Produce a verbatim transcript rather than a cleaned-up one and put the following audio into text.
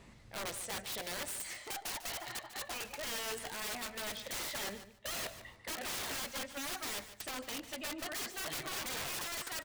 a receptionist because I have no education. I've been forever. So thanks again for